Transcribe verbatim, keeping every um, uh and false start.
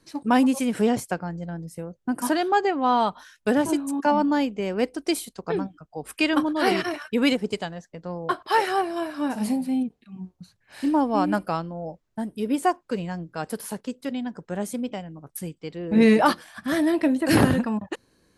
そっか。毎日に増やした感じなんですよ。なんかそれあ、まではブラシ使わうんうん。ないで、ウェットティッシュとかなうん。んかこう拭けるあ、ものでゆはいはいはい。指で拭いてたんですけど、あ、はいはいはいはい。あ、全そう然いいと思います。今はなんえー、かあの、なん指サックになんかちょっと先っちょになんかブラシみたいなのがついてる、えーあ、あ、なんか見たことあるかも。